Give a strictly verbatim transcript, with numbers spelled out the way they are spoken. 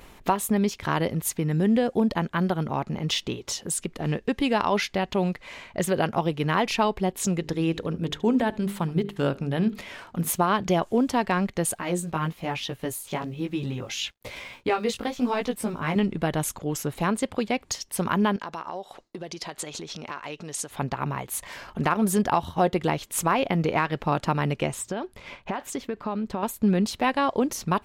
was nämlich gerade in Swinemünde und an anderen Orten entsteht. Es gibt eine üppige Ausstattung, es wird an Originalschauplätzen gedreht und mit Hunderten von Mitwirkenden, und zwar der Untergang des Eisenbahnfährschiffes Jan Heveliusz. Ja, wir sprechen heute zum einen über das große Fernsehprojekt, zum anderen aber auch über die tatsächlichen Ereignisse von damals. Und darum sind auch heute gleich zwei N D R-Reporter meine Gäste. Herzlich willkommen Thorsten Münchberger und Matt